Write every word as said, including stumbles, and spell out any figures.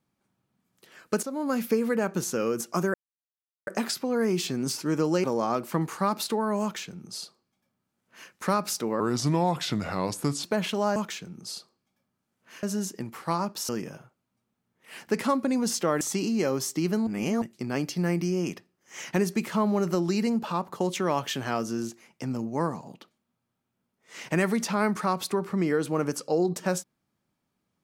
But some of my favorite episodes are their explorations through the catalog from Prop Store Auctions. Prop Store is an auction house that specializes in auctions in props. The company was started by C E O Stephen Nail in nineteen ninety-eight and has become one of the leading pop culture auction houses in the world. And every time Prop Store premieres one of its old test